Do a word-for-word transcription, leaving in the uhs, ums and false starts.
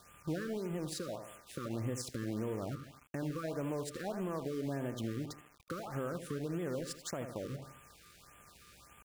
Landing himself from the Hispaniola, and by the most admirable management, got her for the merest trifle.